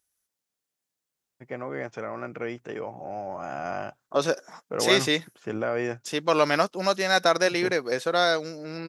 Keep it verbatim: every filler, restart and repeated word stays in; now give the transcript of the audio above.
Que no, que cancelaron una entrevista y yo, oh, ah. O sea, pero sí, bueno, sí. Si es la vida. Sí, por lo menos uno tiene la tarde libre. Eso era un, un,